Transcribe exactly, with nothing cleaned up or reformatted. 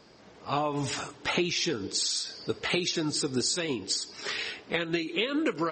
of patience, the patience of the saints. And the end of